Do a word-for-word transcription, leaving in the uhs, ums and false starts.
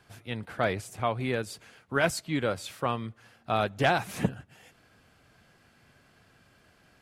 in Christ, how he has rescued us from uh, death.